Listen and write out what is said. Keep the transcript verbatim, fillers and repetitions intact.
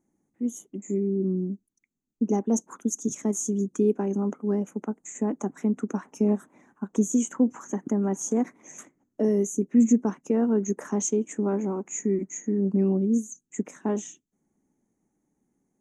Plus du, mmh, de la place pour tout ce qui est créativité, par exemple, ouais, faut pas que tu a tu apprennes tout par cœur. Alors qu'ici, je trouve pour certaines matières, heu, c'est plus du par cœur, heu, du cracher, tu vois? Genre tu tu mémorises, tu craches.